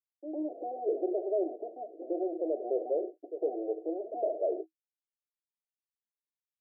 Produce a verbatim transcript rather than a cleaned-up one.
Inne wykazywają dzieci idące ponad normę i szczególnie się nie wymagają.